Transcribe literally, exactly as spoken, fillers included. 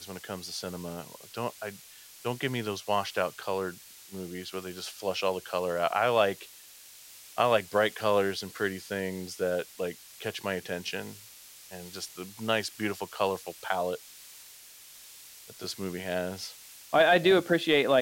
when it comes to cinema. Don't I don't give me those washed out colored movies where they just flush all the color out. I like I like bright colors and pretty things that like catch my attention, and just the nice, beautiful, colorful palette that this movie has. I, I do appreciate like